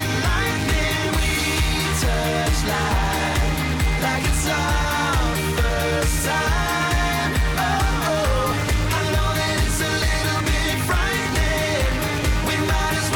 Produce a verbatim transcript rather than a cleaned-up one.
Lightning, we touch light like it's our first time. Oh, oh, I know that it's a little bit frightening. We might as